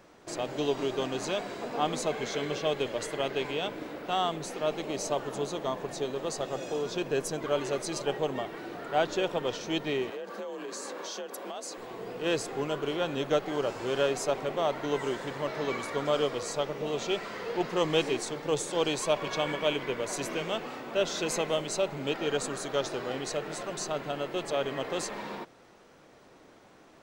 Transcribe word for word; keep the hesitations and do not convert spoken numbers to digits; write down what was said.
ადგილობრივ დონეზე ამისათვის შემოშავდება სტრატეგია და ამ სტრატეგიის საფუძველზე განხორციელდება საქართველოში დეცენტრალიზაციის რეფორმა. რაც შეეხება შვიდი ერთეულის შერწყმას, ეს ბუნებრივია ნეგატიურად ვერ აისახება ადგილობრივი თვითმმართველობის მდგომარეობას საქართველოში, უფრო მეტიც, უფრო სწორი სახით ჩამოყალიბდება სისტემა და შესაბამისად მეტი რესურსი გაჩნდება იმისათვის, რომ სათანადო წარიმართოს